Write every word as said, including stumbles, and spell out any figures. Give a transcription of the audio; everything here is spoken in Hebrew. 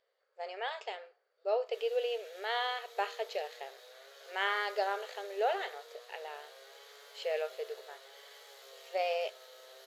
ואני אומרת להם, בואו תגידו לי מה הפחד שלכם, מה גרם לכם לא לענות על השאלות לדוגמה.